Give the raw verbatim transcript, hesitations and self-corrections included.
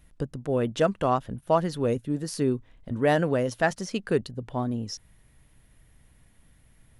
But the boy jumped off and fought his way through the Sioux and ran away as fast as he could to the Pawnees.